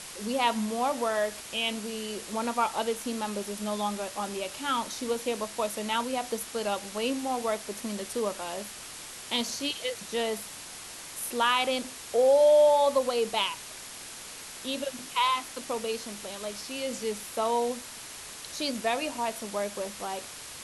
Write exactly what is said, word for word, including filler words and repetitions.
we have more work, and we one of our other team members is no longer on the account. She was here before, so now we have to split up way more work between the two of us. And she is just sliding all the way back, even past the probation plan. Like, she is just so, she's very hard to work with. Like,